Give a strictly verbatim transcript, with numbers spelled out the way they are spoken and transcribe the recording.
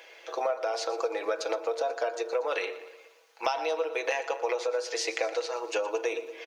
कुमार दासଙ୍କ ନିର୍ବାଚନ ପ୍ରଚାର କାର୍ଯ୍ୟକ୍ରମରେ ମାନ୍ୟବର ବିଧାୟକ ପୋଲସରା ଶ୍ରୀ ଶ୍ରୀକାନ୍ତ ସାହୁ ଯୋଗ ଦେଇ